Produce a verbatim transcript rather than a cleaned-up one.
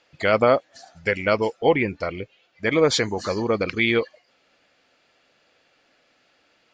Ubicada del lado oriental de la desembocadura del río St.